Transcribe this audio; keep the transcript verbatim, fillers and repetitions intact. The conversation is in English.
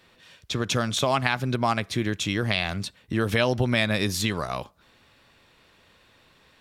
To return Saw and Half and Demonic Tutor to your hand, your available mana is zero.